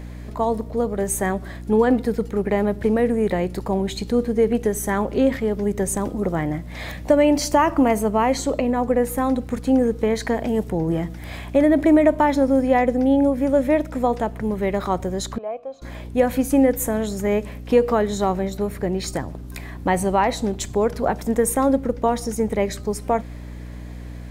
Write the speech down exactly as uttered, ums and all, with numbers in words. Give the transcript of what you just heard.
Protocolo de colaboração no âmbito do programa Primeiro Direito com o Instituto de Habitação e Reabilitação Urbana. Também em destaque, mais abaixo, a inauguração do Portinho de Pesca em Apulia. Ainda na primeira página do Diário de Minho, Vila Verde que volta a promover a Rota das Colheitas e a Oficina de São José que acolhe jovens do Afeganistão. Mais abaixo, no desporto, a apresentação de propostas entregues pelo Sport